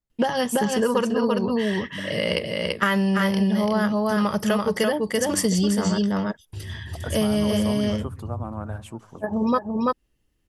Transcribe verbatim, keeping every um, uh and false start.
بقى السلسلة برضه برضه آه عن عن ان هو هم اتراك وكده وكده اسمه سجين لو عارف. اسمع، هو صعب، ما شفته طبعا ولا هشوفه. هم هم